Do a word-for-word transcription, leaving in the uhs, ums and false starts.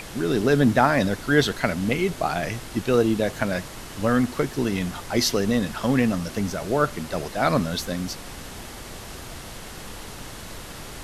really live and die, and their careers are kind of made by the ability to kind of learn quickly and isolate in and hone in on the things that work and double down on those things.